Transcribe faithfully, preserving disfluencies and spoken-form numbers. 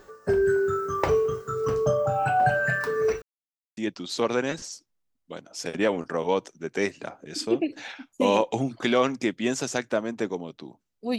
Sigue tus órdenes. Bueno, sería un robot de Tesla, eso. Sí. O un clon que piensa exactamente como tú. Uy,